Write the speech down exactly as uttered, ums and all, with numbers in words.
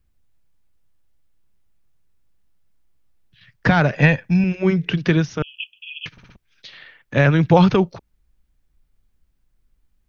Cara, é muito interessante. É, não importa o